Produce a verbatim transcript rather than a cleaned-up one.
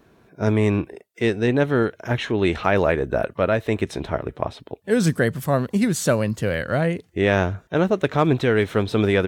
I mean, it, they never actually highlighted that, but I think it's entirely possible. It was a great performance. He was so into it, right? Yeah. And I thought the commentary from some of the other